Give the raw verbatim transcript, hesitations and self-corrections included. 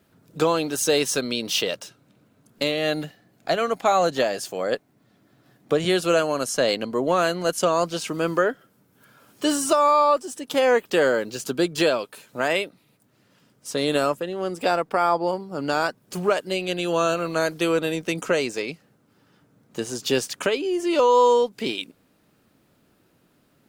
going to say some mean shit. And I don't apologize for it. But here's what I want to say. Number one, let's all just remember, this is all just a character and just a big joke, right? So, you know, if anyone's got a problem, I'm not threatening anyone, I'm not doing anything crazy. This is just crazy old Pete.